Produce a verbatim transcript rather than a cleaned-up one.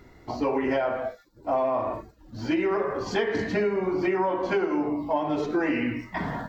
So we have uh, zero, six two zero two on the screen.